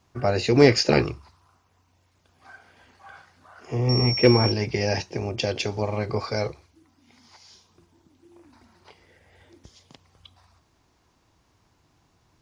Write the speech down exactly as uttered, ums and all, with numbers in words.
Me pareció muy extraño. Eh, ¿Qué más le queda a este muchacho por recoger?